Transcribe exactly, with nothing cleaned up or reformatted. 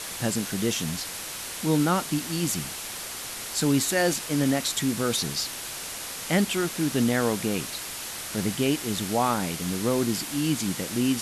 peasant traditions, will not be easy. So he says in the next two verses, "Enter through the narrow gate, for the gate is wide and the road is easy that leads